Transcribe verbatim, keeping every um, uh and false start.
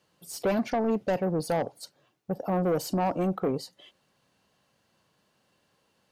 substantially better results with only a small increase